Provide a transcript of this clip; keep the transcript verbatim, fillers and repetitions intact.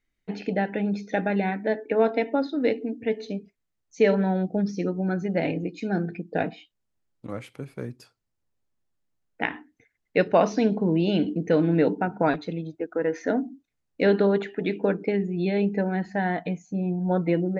que dá pra gente trabalhar. dá- Eu até posso ver com- pra ti se eu não consigo algumas ideias e te mando o que tu acha. Eu acho perfeito. Tá. Eu posso incluir, então, no meu pacote ali de decoração, eu dou tipo de cortesia, então, essa, esse modelo